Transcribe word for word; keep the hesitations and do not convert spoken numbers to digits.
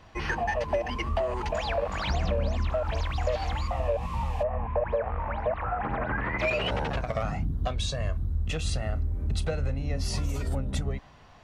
Hi, I'm Sam. Just Sam. It's better than E S C eight one two eight.